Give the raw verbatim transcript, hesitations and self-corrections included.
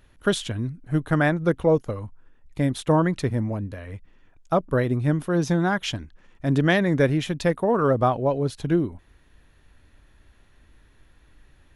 Christian, who commanded the Clotho, came storming to him one day, upbraiding him for his inaction, and demanding that he should take order about what was to do.